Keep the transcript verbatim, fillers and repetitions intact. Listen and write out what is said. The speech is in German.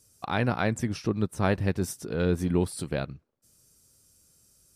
eine einzige Stunde Zeit hättest, äh, sie loszuwerden.